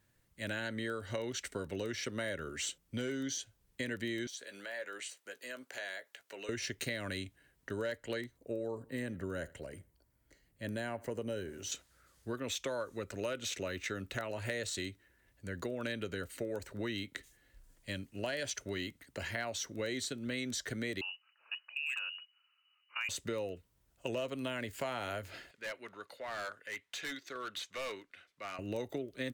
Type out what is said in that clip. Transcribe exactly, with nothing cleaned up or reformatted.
and I'm your host for Volusia Matters, news, interviews, and matters that impact Volusia County directly or indirectly. And now for the news. We're going to start with the legislature in Tallahassee, and they're going into their fourth week. And last week, the House Ways and Means Committee House Bill eleven ninety-five that would require a two-thirds vote by local entities